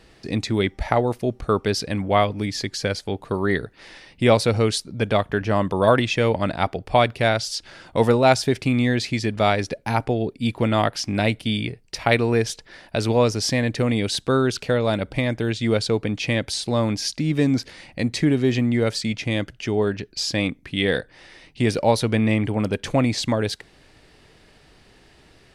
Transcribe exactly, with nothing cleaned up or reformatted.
into a powerful purpose and wildly successful career. He also hosts the Doctor John Berardi Show on Apple Podcasts. Over the last fifteen years, he's advised Apple, Equinox, Nike, Titleist, as well as the San Antonio Spurs, Carolina Panthers, U S Open champ Sloane Stephens, and two-division U F C champ George Saint Pierre. He has also been named one of the twenty smartest